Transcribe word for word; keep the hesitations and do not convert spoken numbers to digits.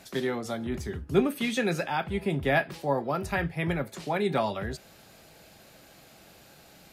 videos on YouTube. LumaFusion is an app you can get for a one-time payment of twenty dollars.